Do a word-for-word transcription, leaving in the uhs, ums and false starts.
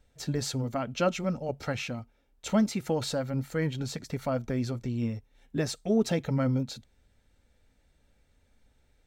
to listen without judgment or pressure, twenty-four seven, three hundred sixty-five days of the year. Let's all take a moment to